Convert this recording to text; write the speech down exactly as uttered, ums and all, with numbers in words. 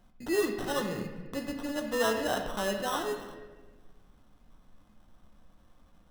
Dude, Conan, did the king of Barovia apologize?